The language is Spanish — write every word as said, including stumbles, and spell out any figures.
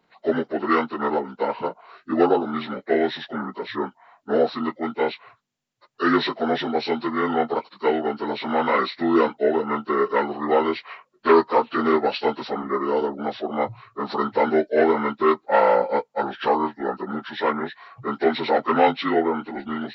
cómo podrían tener la ventaja. Y vuelvo a lo mismo, todo eso es comunicación, ¿no? A fin de cuentas, ellos se conocen bastante bien, lo han practicado durante la semana, estudian obviamente a los rivales. Derek Carr tiene bastante familiaridad de alguna forma, enfrentando obviamente a, a, a los Chargers durante muchos años. Entonces, aunque no han sido obviamente los mismos